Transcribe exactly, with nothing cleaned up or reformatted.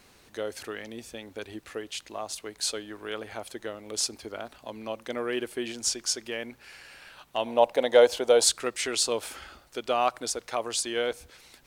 go through anything that he preached last week, so you really have to go and listen to that. I'm not going to read Ephesians six again. I'm not going to go through those scriptures of the darkness that covers the earth.